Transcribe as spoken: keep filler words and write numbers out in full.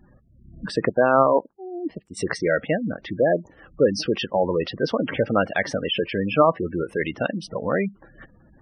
Looks like about fifty, sixty R P M, not too bad. Go ahead and switch it all the way to this one. Be careful not to accidentally shut your engine off. You'll do it thirty times, don't worry.